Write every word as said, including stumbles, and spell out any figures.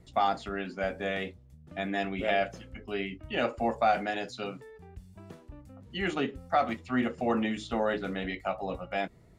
sponsor is that day. And then we right. have typically, you know, four or five minutes of usually probably three to four news stories and maybe a couple of events